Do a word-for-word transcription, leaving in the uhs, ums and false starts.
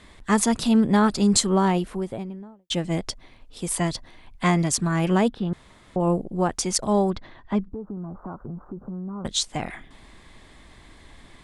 As I came not into life with any knowledge of it, he said, and as my liking for what is old, I busy myself in seeking knowledge there.